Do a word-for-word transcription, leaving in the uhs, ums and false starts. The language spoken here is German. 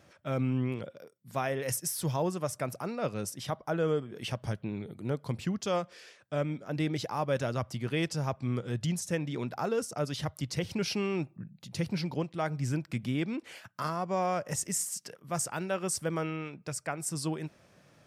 ähm, weil es ist zu Hause was ganz anderes. Ich habe alle, ich habe halt einen ne, Computer, ähm, an dem ich arbeite, also habe die Geräte, habe ein äh, Diensthandy und alles. Also ich habe die technischen, die technischen Grundlagen, die sind gegeben, aber es ist was anderes, wenn man das Ganze so in